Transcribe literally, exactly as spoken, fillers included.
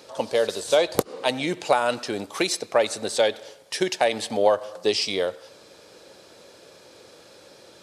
compared to the South, and you plan to increase the price in the South two times more this year.